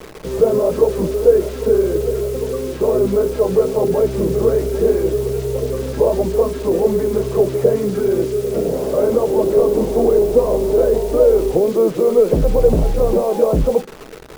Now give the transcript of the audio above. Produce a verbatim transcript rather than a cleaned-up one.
Bella drop some steaks hier. Neue Messer-Rapper, weißen Drake-Hit. Warum tanzt du rum wie mit Cocaine-Bild? Ein Uppercut und du im Tag, Fake-Flip. Hundesöhne, hinter vor dem Kanadier,